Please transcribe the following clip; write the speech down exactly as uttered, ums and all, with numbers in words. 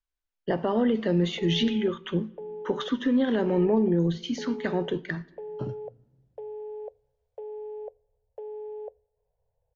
La parole est à Monsieur Gilles Lurton, pour soutenir l'amendement numéro six cent quarante-quatre.